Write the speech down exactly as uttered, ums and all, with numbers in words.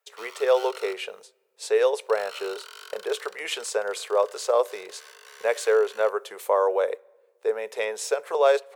retail locations, sales branches, and distribution centers throughout the Southeast, NextEra is never too far away. They maintain centralized